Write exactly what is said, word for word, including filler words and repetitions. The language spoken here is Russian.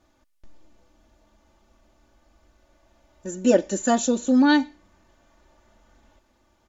сбер ты сошел с ума